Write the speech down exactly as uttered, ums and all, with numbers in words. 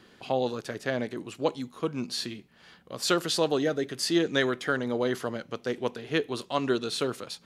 hull of the Titanic. It was what you couldn't see. On surface level, yeah, they could see it and they were turning away from it, but they, what they hit was under the surface.